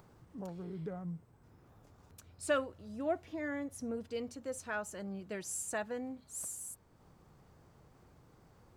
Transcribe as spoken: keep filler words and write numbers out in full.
already done. So your parents moved into this house, and there's seven